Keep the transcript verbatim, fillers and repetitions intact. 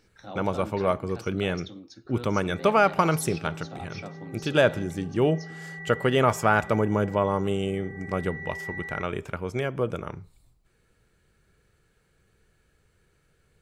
nem azzal foglalkozott, hogy milyen úton menjen tovább, hanem szimplán csak pihen. Úgyhogy lehet, hogy ez így jó, csak hogy én azt vártam, hogy majd valami nagyobbat fog utána létrehozni ebből, de nem.